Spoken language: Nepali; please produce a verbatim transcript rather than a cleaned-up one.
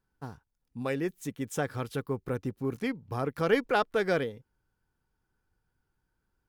मैले चिकित्सा खर्चको प्रतिपूर्ति भर्खरै प्राप्त गरेँ।